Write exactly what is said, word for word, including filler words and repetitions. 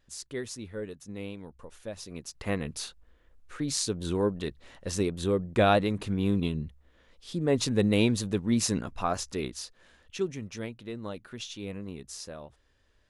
scarcely heard its name or professing its tenets. Priests absorbed it as they absorbed God in communion. He mentioned the names of the recent apostates. Children drank it in like Christianity itself.